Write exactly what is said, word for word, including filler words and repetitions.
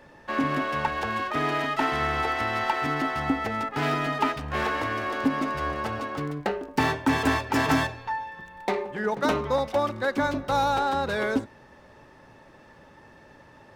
Yo canto porque cantar es